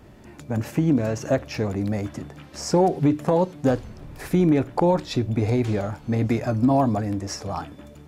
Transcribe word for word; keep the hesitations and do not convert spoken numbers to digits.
when females actually mated. So we thought that female courtship behavior may be abnormal in this line.